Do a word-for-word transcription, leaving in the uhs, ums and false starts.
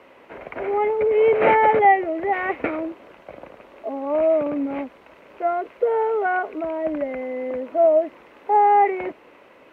I wanna leave my Legos at home. Oh no, don't throw out my Legos.